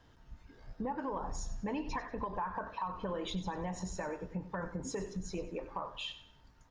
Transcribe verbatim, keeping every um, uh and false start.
Nevertheless, many technical backup calculations are necessary to confirm consistency of the approach.